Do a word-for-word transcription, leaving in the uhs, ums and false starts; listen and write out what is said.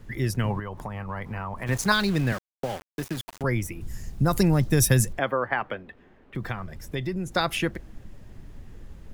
is no real plan right now, and it's not even their fault. This is crazy. Nothing like this has ever happened to comics. They didn't stop shipping